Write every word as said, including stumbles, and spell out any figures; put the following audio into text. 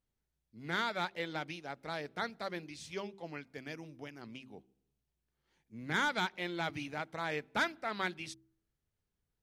Nada en la vida trae tanta bendición como el tener un buen amigo. Nada en la vida trae tanta maldición